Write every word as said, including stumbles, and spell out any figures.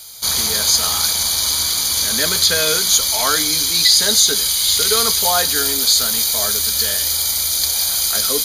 P S I. And nematodes are U V sensitive, so don't apply during the sunny part of the day. I hope